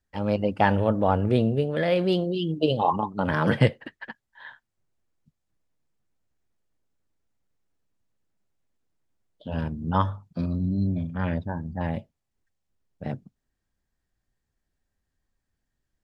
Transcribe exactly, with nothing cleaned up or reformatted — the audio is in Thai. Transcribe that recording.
อเมริกันฟุตบอลวิ่งวิ่งไปเลยวิ่งวิ่งวิ่งออกนอกสนามเลยอ่าเนาะอืมใช่ใช่ใช่แบบ